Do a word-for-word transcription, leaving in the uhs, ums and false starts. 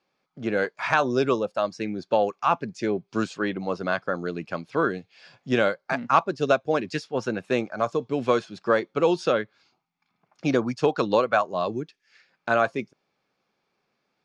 you know, how little left arm seam was bowled up until Bruce Reid and Wasim Akram really come through. You know, mm. up until that point, it just wasn't a thing. And I thought Bill Vose was great. But also, you know, we talk a lot about Larwood. And I think